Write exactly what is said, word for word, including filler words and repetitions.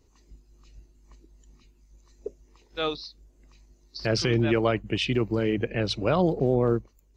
Those. As in, you like Bushido Blade as well, or